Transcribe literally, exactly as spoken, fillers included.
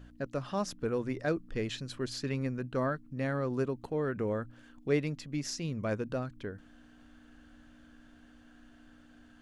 At the hospital, the outpatients were sitting in the dark, narrow little corridor, waiting to be seen by the doctor.